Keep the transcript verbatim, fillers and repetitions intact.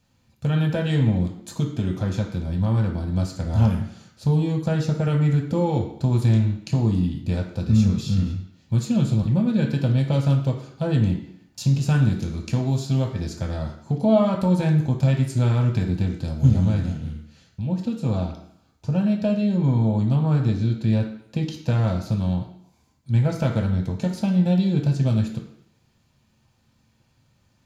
プラネタリウムを作ってる会社っていうのは今までもありますから、はい、そういう会社から見ると当然脅威であったでしょうし、うんうん、もちろんその今までやってたメーカーさんとある意味新規参入というと競合するわけですから、ここは当然こう対立がある程度出るというのはもう山々に、うんうんうん、もう一つはプラネタリウムを今までずっとやってきたそのメガスターから見るとお客さんになり得る立場の人